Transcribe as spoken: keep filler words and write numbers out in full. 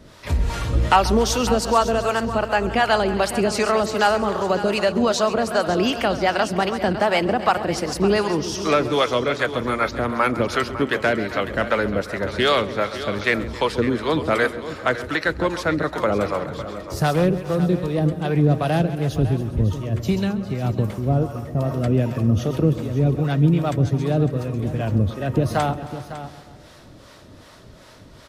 Els Mossos d'Esquadra donen per tancada la investigació relacionada amb el robatori de dues obres de Dalí que els lladres van intentar vendre per tres-cents mil euros. Les dues obres ja tornen a estar en mans dels seus propietaris. El cap de la investigació, el sergent José Luis González, explica com s'han recuperat les obres. Saber dónde podían haber ido a parar esos dibujos. Si a China, si a Portugal, que estaba todavía entre nosotros, y había alguna mínima posibilidad de poder recuperarlos. Gracias a...